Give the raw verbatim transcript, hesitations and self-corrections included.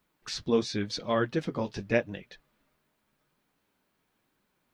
Explosives are difficult to detonate.